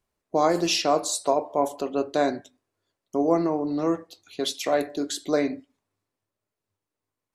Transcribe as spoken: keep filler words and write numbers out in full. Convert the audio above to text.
Why the shots stop after the tenth? No one on earth has tried to explain.